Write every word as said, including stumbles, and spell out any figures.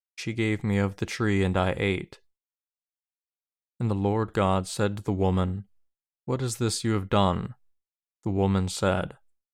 she gave me of the tree, and I ate. And the Lord God said to the woman, What is this you have done? The woman said,